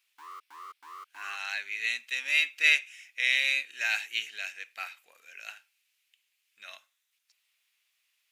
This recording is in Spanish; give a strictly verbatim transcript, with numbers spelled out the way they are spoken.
Ah, evidentemente en las Islas de Pascua, ¿verdad? No.